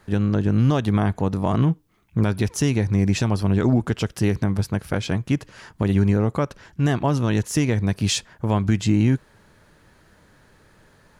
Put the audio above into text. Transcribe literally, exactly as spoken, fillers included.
nagyon-nagyon nagy mákod van, mert ugye a cégeknél is nem az van, hogy a ú, csak cégek nem vesznek fel senkit, vagy a juniorokat, nem, az van, hogy a cégeknek is van büdzséjük,